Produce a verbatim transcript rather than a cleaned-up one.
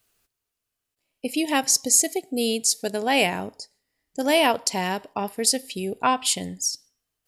If you have specific needs for the layout, the Layout tab offers a few options.